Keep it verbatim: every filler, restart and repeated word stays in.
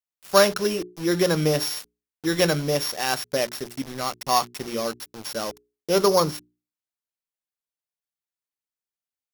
frankly, you're gonna miss you're gonna miss aspects if you do not talk to the arts themselves. They're the ones